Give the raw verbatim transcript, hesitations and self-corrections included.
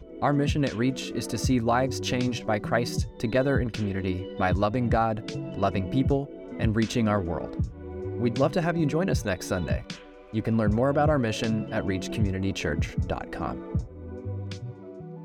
Our mission at Reach is to see lives changed by Christ together in community by loving God, loving people, and reaching our world. We'd love to have you join us next Sunday. You can learn more about our mission at reach community church dot com.